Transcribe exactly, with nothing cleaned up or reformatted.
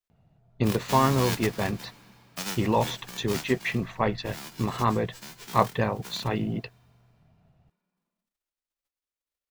In the final of the event, he lost to Egyptian fighter Mohammed Abdel Sayed.